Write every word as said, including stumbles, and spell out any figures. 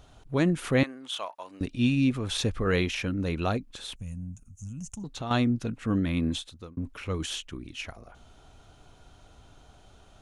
When friends are on the eve of separation, they like to spend the little time that remains to them close to each other.